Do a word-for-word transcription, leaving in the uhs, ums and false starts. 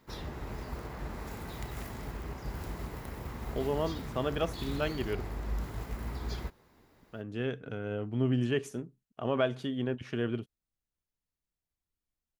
O zaman sana biraz filmden geliyorum. Bence e, bunu bileceksin. Ama belki yine düşürebilirim.